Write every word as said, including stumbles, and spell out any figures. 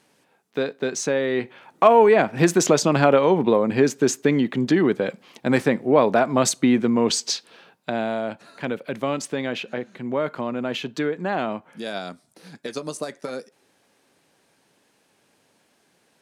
that that say, oh yeah, here's this lesson on how to overblow, and here's this thing you can do with it. And they think, well, that must be the most uh, kind of advanced thing I, sh- I can work on, and I should do it now. Yeah. It's almost like the...